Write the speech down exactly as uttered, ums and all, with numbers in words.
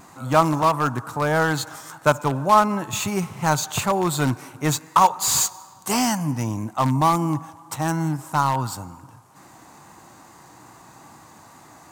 young lover declares that the one she has chosen is outstanding among ten thousand.